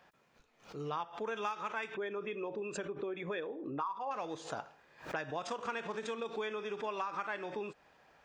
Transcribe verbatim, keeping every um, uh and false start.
লাভপুরের লাঘাটায় কোয়ে নদীর নতুন সেতু তৈরি হয়েও না হওয়ার অবস্থা। প্রায় বছর খানেক হতে চললেও কোয়ে নদীর উপর লাঘাটায় নতুন